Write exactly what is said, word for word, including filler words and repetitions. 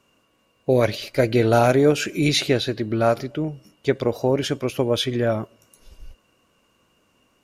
Ο αρχικαγκελάριος ίσιασε την πλάτη του και προχώρησε προς το Βασιλιά.